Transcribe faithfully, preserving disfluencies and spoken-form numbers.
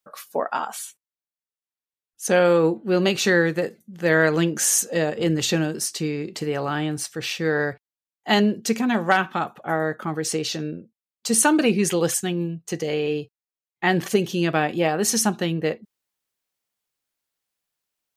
for us. So we'll make sure that there are links uh, in the show notes to, to the Alliance for sure. And to kind of wrap up our conversation, to somebody who's listening today and thinking about, yeah, this is something that